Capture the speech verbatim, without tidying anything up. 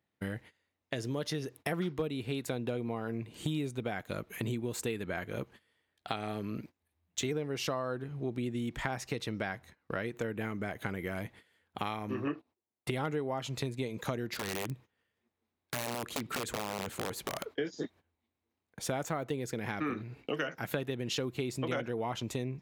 As much as everybody hates on Doug Martin, he is the backup, and he will stay the backup. Um, Jalen Richard will be the pass catching back, right? Third down back kind of guy. Um, mm-hmm. DeAndre Washington's getting cutter traded. And we'll keep Chris Wall in the fourth spot. Is it? So that's how I think it's going to happen. Mm, okay. I feel like they've been showcasing okay. DeAndre Washington